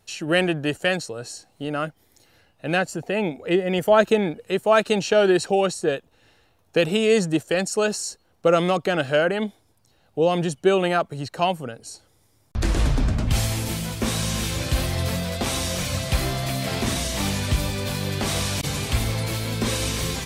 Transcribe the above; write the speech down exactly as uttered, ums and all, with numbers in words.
rendered defenseless, you know. And that's the thing. And if I can, if I can show this horse that that he is defenseless, but I'm not going to hurt him, well, I'm just building up his confidence.